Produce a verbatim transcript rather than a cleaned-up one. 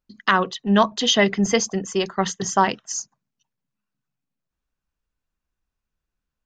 out not to show consistency across the sites.